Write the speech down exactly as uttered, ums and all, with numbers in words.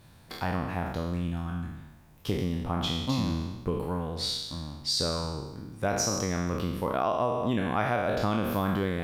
I don't have to lean on kicking and punching to mm. book roles. Mm. So that's something I'm looking for. I'll, I'll, you know, I have a ton of fun doing it.